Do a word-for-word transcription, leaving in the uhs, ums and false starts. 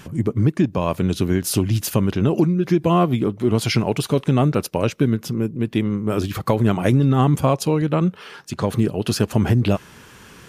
übermittelbar, wenn du so willst, so Leads vermitteln, ne? Unmittelbar, wie du hast ja schon Autoscout genannt als Beispiel mit mit mit dem, also die verkaufen ja am eigenen Namen Fahrzeuge dann, sie kaufen die Autos ja vom Händler.